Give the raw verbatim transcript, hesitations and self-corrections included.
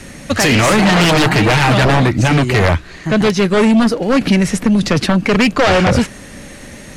Sí, no, hay niño que ya, ya, no, ya no queda. Cuando llegó dijimos, uy, ¿quién es este muchachón? Qué rico, además